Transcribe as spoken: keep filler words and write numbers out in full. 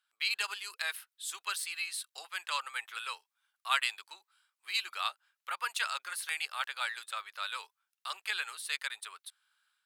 BWF super series open టోర్నమెంట్లలో ఆడేందుకు వీలుగా ప్రపంచ అగ్రశ్రేణి ఆటగాళ్లు జాబితాలో అంకెలను సేకరించవచ్చు.